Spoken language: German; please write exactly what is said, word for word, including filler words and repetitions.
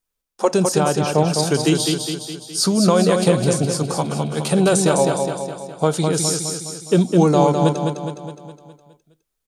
Potenzial, die Chance für dich, zu neuen Erkenntnissen zu kommen. Wir kennen das ja auch. Häufig ist es im Urlaub mit